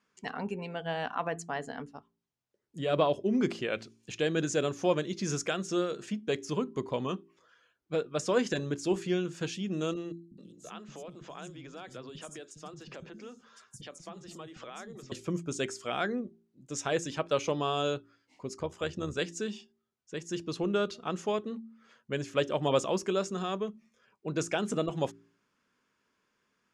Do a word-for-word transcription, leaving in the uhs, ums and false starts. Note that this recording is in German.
eine angenehmere Arbeitsweise einfach. Ja, aber auch umgekehrt. Ich stelle mir das ja dann vor, wenn ich dieses ganze Feedback zurückbekomme, was soll ich denn mit so vielen verschiedenen Antworten? Vor allem, wie gesagt, also ich habe jetzt zwanzig Kapitel, ich habe zwanzig Mal die Fragen, das sind fünf bis sechs Fragen. Das heißt, ich habe da schon mal, kurz Kopfrechnen, sechzig, sechzig bis hundert Antworten, wenn ich vielleicht auch mal was ausgelassen habe. Und das Ganze dann nochmal